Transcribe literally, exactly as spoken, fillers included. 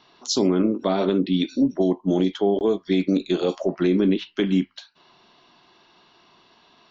Besatzungen waren die U-Boot-Monitore wegen ihrer Probleme nicht beliebt.